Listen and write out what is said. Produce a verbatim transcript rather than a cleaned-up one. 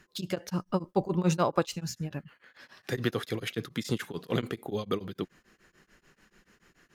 tíkat pokud možno opačným směrem. Teď by to chtělo ještě tu písničku od Olympiku a bylo by to